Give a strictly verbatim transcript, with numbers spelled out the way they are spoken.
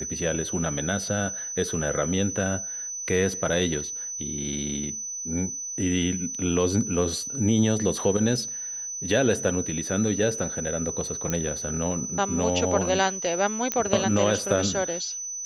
artificial es una amenaza, es una herramienta, ¿qué es para ellos? Y, mm, y los, los niños, los jóvenes, ya la están utilizando y ya están generando cosas con ella. O sea, no, Van mucho por no, delante, van muy por no, delante de no los están. profesores.